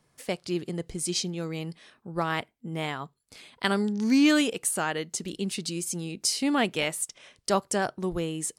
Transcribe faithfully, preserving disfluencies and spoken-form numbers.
effective in the position you're in right now. And I'm really excited to be introducing you to my guest, Doctor Louise